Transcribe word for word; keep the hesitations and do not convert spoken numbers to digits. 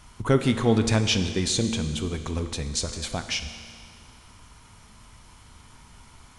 Ukoki called attention to these symptoms with a gloating satisfaction.